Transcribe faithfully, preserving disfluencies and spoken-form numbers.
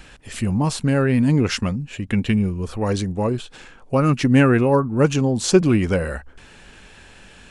"If you must marry an Englishman," she continued with rising voice, "why don't you marry Lord Reginald Sidley there?"